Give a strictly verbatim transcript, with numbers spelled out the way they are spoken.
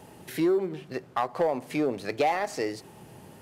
fumes, I'll call them fumes, the gases